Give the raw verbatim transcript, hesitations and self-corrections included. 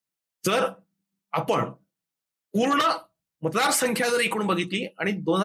जर आपण पूर्ण मतदारसंख्या जर एकूण बघितली आणि दोन